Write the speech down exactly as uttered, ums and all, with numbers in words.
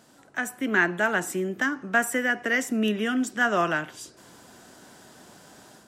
Estimat de la cinta va ser de tres milions de dòlars.